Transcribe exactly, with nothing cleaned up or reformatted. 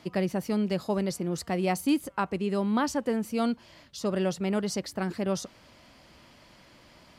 radicalización de jóvenes en Euskadi. Asís ha pedido más atención sobre los menores extranjeros